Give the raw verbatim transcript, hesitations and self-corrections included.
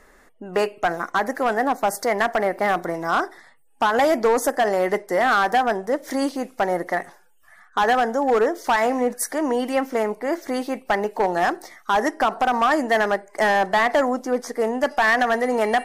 Back பண்ணலாம். அதுக்கு வந்து நான் ஃபர்ஸ்ட் என்ன பண்ணிருக்கேன் அப்படின்னா பழைய தோசைக்கல் எடுத்து அதை வந்து ஃப்ரீ ஹீட் பண்ணிருக்கேன். அதை வந்து ஒரு ஃபைவ் மினிட்ஸ்க்கு மீடியம் ஃப்ளேம்க்கு ஃப்ரீ ஹீட் பண்ணிக்கோங்க. அதுக்கப்புறமா இந்த நம்ம பேட்டர் ஊற்றி வச்சிருக்க இந்த பேனை வந்து நீங்க என்ன